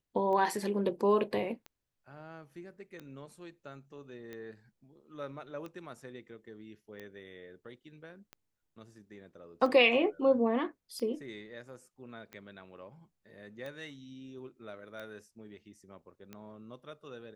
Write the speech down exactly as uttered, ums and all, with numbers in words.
o haces algún deporte. Ah, fíjate que no soy tanto de... La, ma- la última serie creo que vi fue de Breaking Bad. No sé si tiene Ok, traducción esa, muy ¿verdad? buena, sí. Sí, esa es una que me enamoró. Eh, ya de ahí, u- la verdad es muy viejísima porque no, no trato de ver